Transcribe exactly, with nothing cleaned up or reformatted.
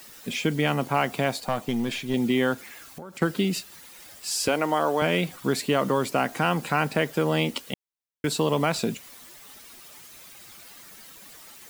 that should be on the podcast talking Michigan deer or turkeys, send them our way, risky outdoors dot com, contact the link, and give us a little message.